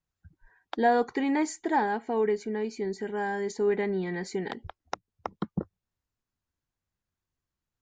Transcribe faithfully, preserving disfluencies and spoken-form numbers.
La doctrina Estrada favorece una visión cerrada de soberanía nacional.